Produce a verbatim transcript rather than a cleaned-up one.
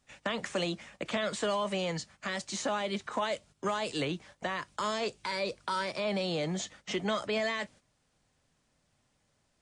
Thankfully, the Council of Ians has decided quite rightly that I A I N Ians should not be allowed